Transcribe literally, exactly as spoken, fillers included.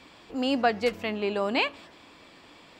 మీ budget ఫ్రెండ్లీలోనే